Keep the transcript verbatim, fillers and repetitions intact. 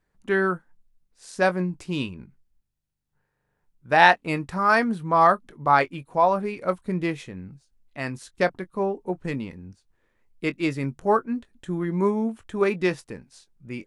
seventeen. That in times marked by equality of conditions and skeptical opinions, it is important to remove to a distance the